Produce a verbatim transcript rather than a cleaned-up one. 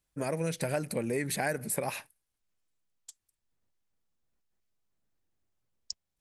معروف إن أنا اشتغلت ولا إيه، مش عارف بصراحة.